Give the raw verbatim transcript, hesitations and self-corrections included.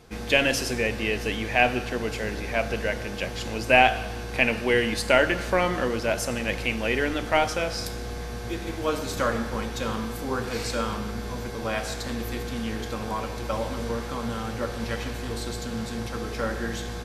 Genesis of the idea is that you have the turbochargers, you have the direct injection. Was that kind of where you started from, or was that something that came later in the process? It, it was the starting point. Um, Ford has, um, over the last ten to fifteen years, done a lot of development work on uh, direct injection fuel systems and turbochargers.